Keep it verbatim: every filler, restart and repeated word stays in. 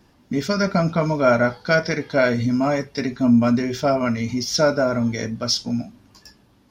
މިފަދަ ކަންކަމުގައި ރައްކާތެރިކާއި ޙިމާޔަތްތެރިކަން ބަނދެވިފައިވަނީ ޙިއްޞާދާރުންގެ އެއްބަސްވުމުން